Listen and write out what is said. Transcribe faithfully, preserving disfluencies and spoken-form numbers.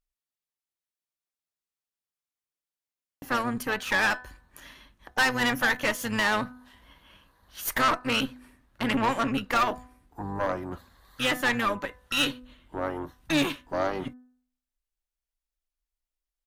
I fell into a trap. I went in for a kiss and now he's got me and he won't let me go. Ryan. Yes, I know, but... Ryan. Ryan.